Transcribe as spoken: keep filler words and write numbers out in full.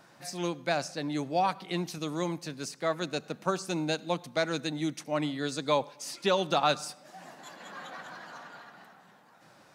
absolute best, and you walk into the room to discover that the person that looked better than you twenty years ago still does.